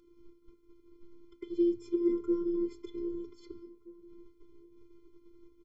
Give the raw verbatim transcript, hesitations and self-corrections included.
перейти на главную страницу.